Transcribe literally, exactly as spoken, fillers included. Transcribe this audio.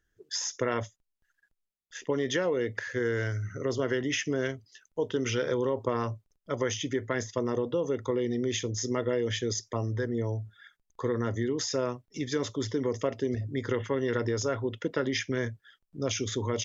spraw. W poniedziałek rozmawialiśmy o tym, że Europa, a właściwie państwa narodowe, kolejny miesiąc zmagają się z pandemią koronawirusa i w związku z tym w otwartym mikrofonie Radia Zachód pytaliśmy naszych słuchaczy